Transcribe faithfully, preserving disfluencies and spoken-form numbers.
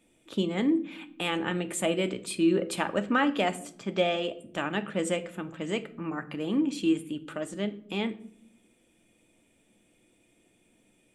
Keenan, and I'm excited to chat with my guest today, Donna Krizik from Krizik Marketing. She is the president and